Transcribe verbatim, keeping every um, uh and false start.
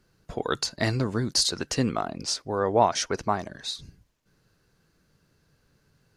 Port and the routes to the tin mines were awash with miners.